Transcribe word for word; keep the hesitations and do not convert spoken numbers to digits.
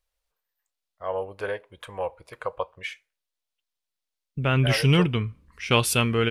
Ama bu direkt bütün muhabbeti kapatmış. Ben Yani çok düşünürdüm. Şahsen böyle